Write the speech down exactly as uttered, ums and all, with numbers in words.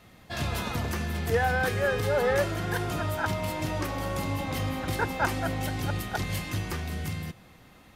Yeah, go, go ahead.